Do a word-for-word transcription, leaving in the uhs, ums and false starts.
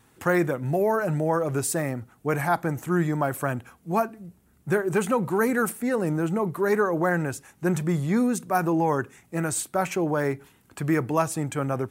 Pray that more and more of the same would happen through you, my friend. What there, there's no greater feeling, there's no greater awareness than to be used by the Lord in a special way to be a blessing to another person.